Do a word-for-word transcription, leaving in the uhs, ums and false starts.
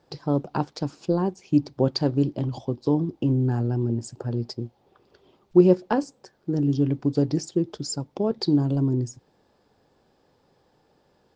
help after floods hit Bothaville and Khotsong in Nala municipality. We have asked the Lejwe Leputswa district to support Nala municipality